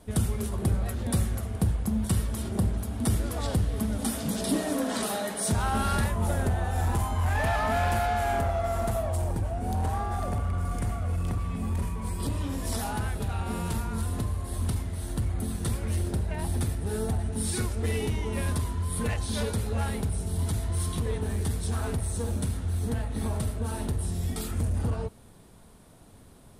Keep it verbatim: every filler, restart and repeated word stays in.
Record lights.